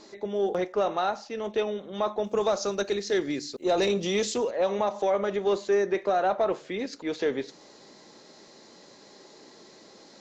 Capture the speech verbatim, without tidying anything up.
como reclamar se não tem um, uma comprovação daquele serviço. E além disso, é uma forma de você declarar para o fisco e o serviço